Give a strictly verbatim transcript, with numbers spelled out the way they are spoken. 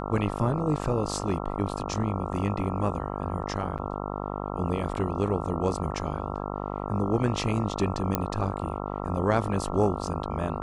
When he finally fell asleep, he was to dream of the Indian mother and her child. Only after a little there was no child, and the woman changed into Minitaki, and the ravenous wolves into men.